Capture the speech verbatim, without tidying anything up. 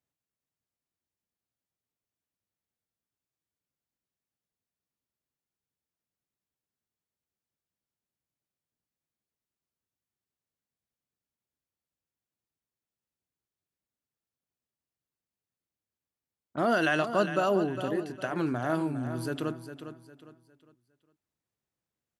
اه العلاقات بقى وطريقة التعامل معاهم وازاي ترد.